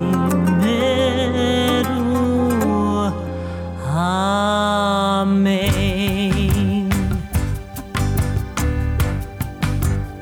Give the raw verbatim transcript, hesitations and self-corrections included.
Amém.